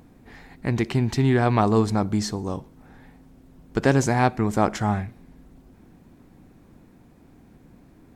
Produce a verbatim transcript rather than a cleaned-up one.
and to continue to have my lows not be so low. But that doesn't happen without trying.